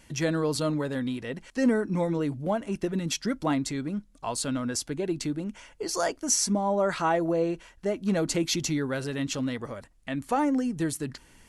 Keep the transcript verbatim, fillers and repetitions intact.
general zone where they're needed. Thinner, normally one eighth of an inch drip line tubing, also known as spaghetti tubing, is like the smaller highway that, you know, takes you to your residential neighborhood. And finally, there's the